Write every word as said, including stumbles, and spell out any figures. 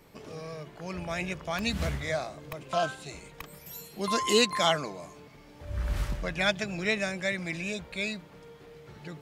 coal mine में पानी भर गया बरसात से, वो तो एक कारण हुआ, पर जहाँ तक मुझे जानकारी मिली है कई जो